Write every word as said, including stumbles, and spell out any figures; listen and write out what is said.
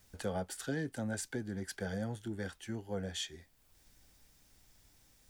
L'ordinateur abstrait est un aspect de l'expérience d'ouverture relâchée.